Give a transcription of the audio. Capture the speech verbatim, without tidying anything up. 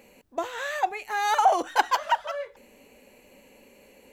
บ้าไม่เอา